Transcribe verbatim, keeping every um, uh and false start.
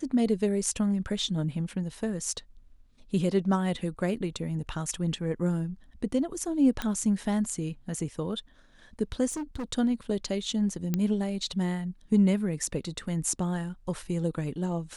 had made a very strong impression on him from the first. He had admired her greatly during the past winter at Rome, but then it was only a passing fancy, as he thought, the pleasant platonic flirtations of a middle-aged man who never expected to inspire or feel a great love.